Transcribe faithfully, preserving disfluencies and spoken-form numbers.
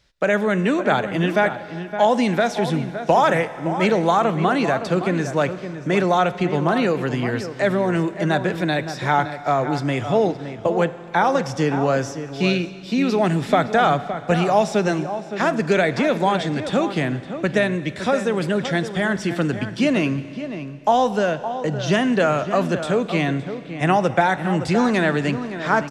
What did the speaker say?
But everyone knew about it. And in fact, all the investors who bought it made a lot of money. That token is like, made a lot of people money over the years. Everyone who in that Bitfinex hack uh, was made whole. But what Alex did was, he, he was the one who fucked up, but he also then had the good idea of launching the token. But then because there was no transparency from the beginning, all the agenda of the token and all the backroom dealing and everything had to